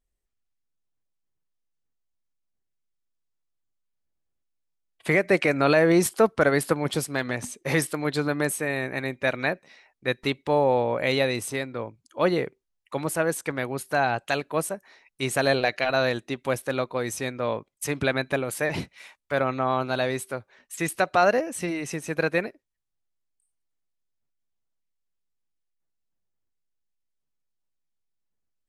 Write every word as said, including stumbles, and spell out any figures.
Fíjate que no la he visto, pero he visto muchos memes. He visto muchos memes en, en internet de tipo ella diciendo, oye, ¿cómo sabes que me gusta tal cosa? Y sale la cara del tipo este loco diciendo, simplemente lo sé, pero no, no la he visto. ¿Sí está padre? ¿Sí, sí, sí entretiene?